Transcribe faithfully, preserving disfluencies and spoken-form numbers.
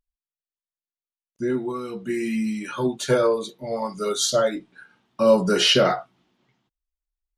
There will be hotels on the site of the shop.